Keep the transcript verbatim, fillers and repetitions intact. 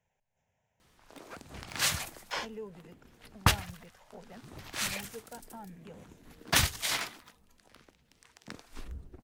Людвиг ван Бетховен. Музыка ангелов.